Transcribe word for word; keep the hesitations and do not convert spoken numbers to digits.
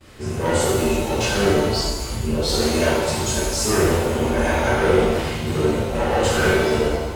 There's also the alternatives, you know, so you have to try to see it. You don't have to have it. You can alternative